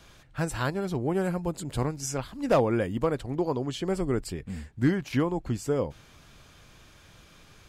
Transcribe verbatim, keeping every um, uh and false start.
한 사 년에서 오 년에 한 번쯤 저런 짓을 합니다, 원래. 이번에 정도가 너무 심해서 그렇지. 음. 늘 쥐어놓고 있어요.